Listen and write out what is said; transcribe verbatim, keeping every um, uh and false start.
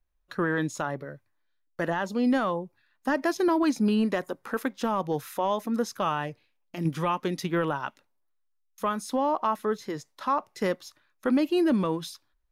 career in cyber. But as we know, that doesn't always mean that the perfect job will fall from the sky and drop into your lap. Francois offers his top tips for making the most